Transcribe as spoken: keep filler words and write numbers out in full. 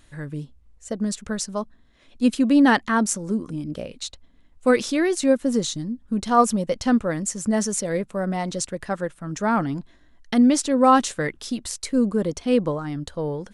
Hervey, said Mister Percival, if you be not absolutely engaged. For here is your physician, who tells me that temperance is necessary for a man just recovered from drowning, and Mister Rochfort keeps too good a table, I am told,